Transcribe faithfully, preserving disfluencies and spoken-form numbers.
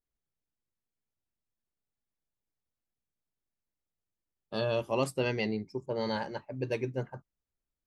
آه خلاص تمام، يعني نشوف. انا انا أنا احب ده جدا حتى.